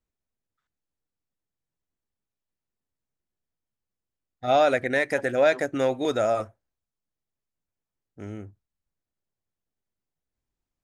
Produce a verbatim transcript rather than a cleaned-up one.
اه لكن هي كانت الهوايه كانت موجوده اه. امم.